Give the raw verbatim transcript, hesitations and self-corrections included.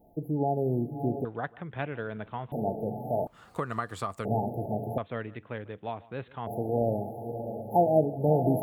If you want to direct competitor in the console. According to Microsoft, Microsoft's already declared they've lost this console. I, I, no,